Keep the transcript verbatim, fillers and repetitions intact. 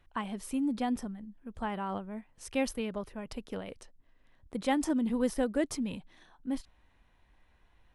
"I have seen the gentleman," replied Oliver, scarcely able to articulate. "The gentleman who was so good to me, Mister